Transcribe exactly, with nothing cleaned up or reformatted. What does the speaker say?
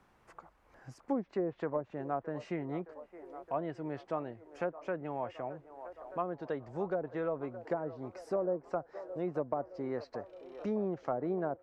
Spójrzcie jeszcze właśnie na ten silnik. On jest umieszczony przed przednią osią. Mamy tutaj dwugardzielowy gaźnik Solexa. No i zobaczcie jeszcze Pininfarina